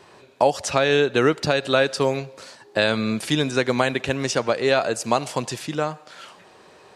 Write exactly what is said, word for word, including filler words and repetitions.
auch Teil der Riptide-Leitung. Ähm, viele in dieser Gemeinde kennen mich aber eher als Mann von Tefillah.